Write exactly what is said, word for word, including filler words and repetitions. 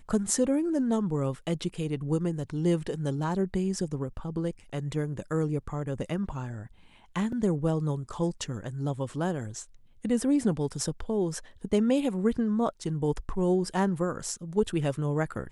Considering the number of educated women that lived in the latter days of the Republic and during the earlier part of the Empire, and their well-known culture and love of letters, it is reasonable to suppose that they may have written much in both prose and verse, of which we have no record.